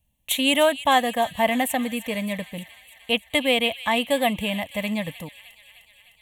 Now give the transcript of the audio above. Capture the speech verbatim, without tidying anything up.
ക്ഷീരോത്പാദക ഭരണസമിതി തിരഞ്ഞെടുപ്പിൽ എട്ട് പേരെ ഐകകണ്ഠ്യേന തിരഞ്ഞെടുത്തു